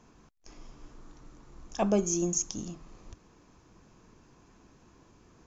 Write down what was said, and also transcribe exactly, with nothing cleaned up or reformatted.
ободзинский